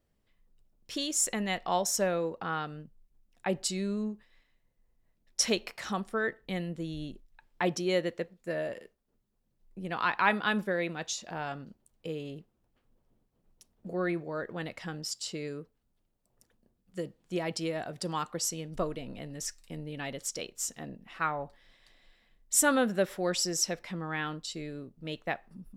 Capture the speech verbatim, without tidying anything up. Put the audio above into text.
piece, and that also um, I do take comfort in the idea that the the you know I, I'm I'm very much um, a worrywart when it comes to the the idea of democracy and voting in this in the United States, and how some of the forces have come around to make that